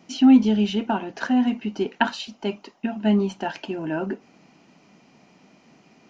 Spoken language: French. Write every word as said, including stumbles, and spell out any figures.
L'exposition est dirigée par le très réputé architecte urbaniste archéologue.